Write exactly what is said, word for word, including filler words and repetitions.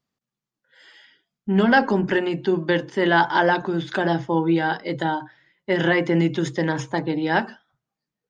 Nola konprenitu bertzela halako euskarafobia eta erraiten dituzten astakeriak?